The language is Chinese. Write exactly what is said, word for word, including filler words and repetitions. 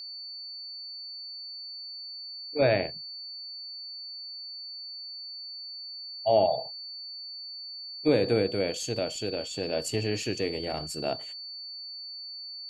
对，哦。对对对，是的，是的，是的，其实是这个样子的。